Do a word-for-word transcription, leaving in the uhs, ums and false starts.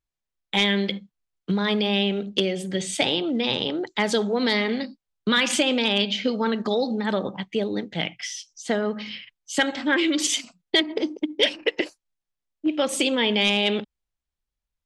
And my name is the same name as a woman my same age who won a gold medal at the Olympics. So sometimes people see my name